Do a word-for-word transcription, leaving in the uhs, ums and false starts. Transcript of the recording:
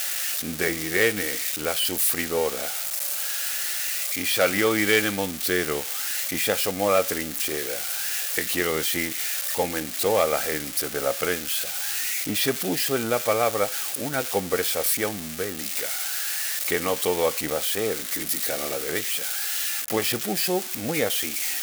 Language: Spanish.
de Irene la sufridora. Y salió Irene Montero y se asomó a la trinchera, que quiero decir, comentó a la gente de la prensa, y se puso en la palabra una conversación bélica, que no todo aquí va a ser criticar a la derecha, pues se puso muy así,